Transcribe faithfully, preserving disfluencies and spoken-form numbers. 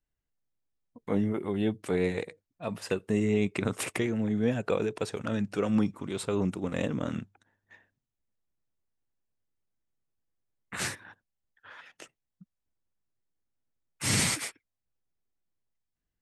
Oye, oye, pues, a pesar de que no te caiga muy bien, acabas de pasar una aventura muy curiosa junto con él, man.